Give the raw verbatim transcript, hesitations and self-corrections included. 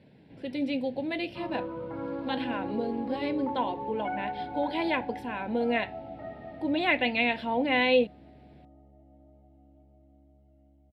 คือจริงๆกูก็ไม่ได้แค่แบบมาถามมึงเพื่อให้มึงตอบกูหรอกนะกูแค่อยากปรึกษามึงอะกูไม่อยากแต่งงานกับเขาไง